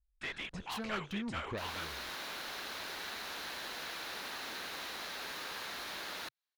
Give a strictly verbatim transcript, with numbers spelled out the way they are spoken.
What shall I do? cried Will.